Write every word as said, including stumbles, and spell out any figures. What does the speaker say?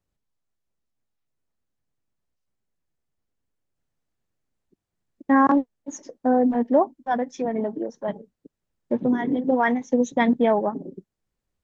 Dance मतलब ज्यादा अच्छी वाली लगी उस पर। तो तुम्हारे लिए भगवान ने ऐसे कुछ प्लान किया होगा।